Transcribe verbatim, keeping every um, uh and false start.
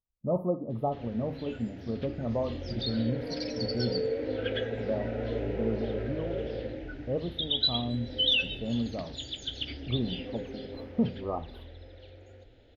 No flaking, exactly, no flakiness. We're talking about deterministic behavior. That they will yield every single time the same result. Green, hopefully. Right.